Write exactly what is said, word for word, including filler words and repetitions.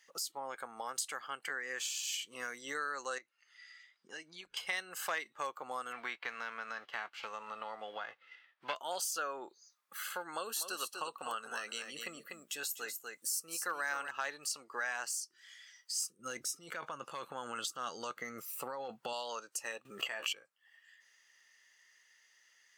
it's more like a Monster Hunter-ish, you know, you're like, you can fight Pokemon and weaken them and then capture them the normal way. But also, for most, most of the Pokemon, of the Pokemon in that game, that you, game can, you can just, like, like sneak, sneak around, around, hide in some grass, s- like, sneak up on the Pokemon when it's not looking, throw a ball at its head and catch it.